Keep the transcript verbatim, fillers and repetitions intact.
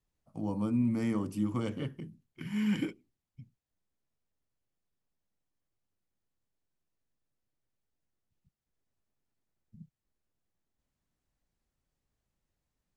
我们没有机会。